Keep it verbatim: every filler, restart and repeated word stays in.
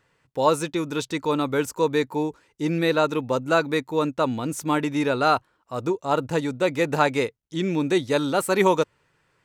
Positive ದೃಷ್ಟಿಕೋನ ಬೆಳ್ಸ್ಕೋಬೇಕು, ಇನ್ಮೇಲಾದ್ರೂ ಬದ್ಲಾಗ್ಬೇಕು ಅಂತ ಮನ್ಸ್ ಮಾಡಿದೀರಲ ಅದು ಅರ್ಧ ಯುದ್ಧ ಗೆದ್ದ್ ಹಾಗೆ, ಇನ್ಮುಂದೆ ಎಲ್ಲ ಸರಿ ಹೋಗತ್ತೆ.